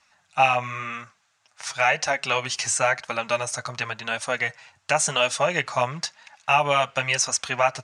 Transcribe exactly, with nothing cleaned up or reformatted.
am Freitag, glaube ich, gesagt, weil am Donnerstag kommt ja mal die neue Folge, dass eine neue Folge kommt, aber bei mir ist was privat